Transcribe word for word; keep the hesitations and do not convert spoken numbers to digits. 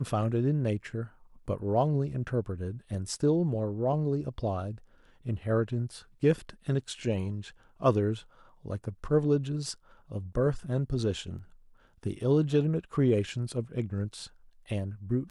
founded in nature, but wrongly interpreted and still more wrongly applied, inheritance, gift, and exchange, others, like the privileges of birth and position, the illegitimate creations of ignorance and brute